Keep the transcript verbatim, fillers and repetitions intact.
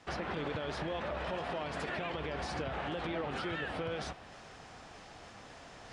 Particularly with those World Cup qualifiers to come against uh, Libya on June the first.